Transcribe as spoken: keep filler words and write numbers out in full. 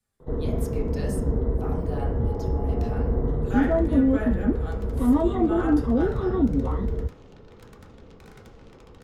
Jetzt gibt es Wandern mit Rappern. Bleiben wir bei Rappern. Format dran.